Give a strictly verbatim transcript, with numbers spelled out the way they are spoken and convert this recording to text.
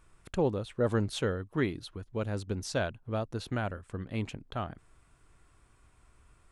told us Reverend Sir agrees with what has been said about this matter from ancient time.